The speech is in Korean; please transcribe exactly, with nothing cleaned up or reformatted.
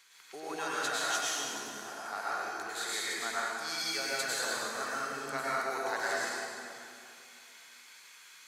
오 년차 축구는 다들 모르시겠지만 이 연차 정도는 눈 감고 다니지